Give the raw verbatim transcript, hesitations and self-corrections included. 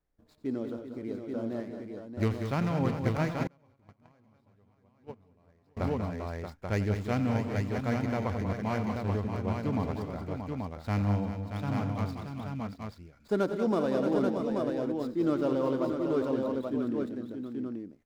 Spinoza kirjoittaa näin. Jos sanoo, että kaikki luonnonlaista, tai jos sanoo, että kaikki tapahtumat maailmassa johtuvat Jumalasta, sanoo saman asian. Sanat Jumala ja luonto Spinozalle olivat synonyymejä.